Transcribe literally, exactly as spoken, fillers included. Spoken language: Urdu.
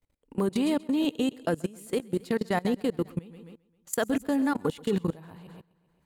مجھے اپنے ایک عزیز سے بچھڑ جانے کے دکھ میں صبر کرنا مشکل ہو رہا ہے۔